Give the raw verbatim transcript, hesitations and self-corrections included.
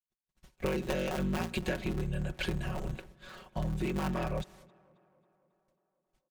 Roedd e yma gyda rhywun yn y prynhawn, ond ddim am aros.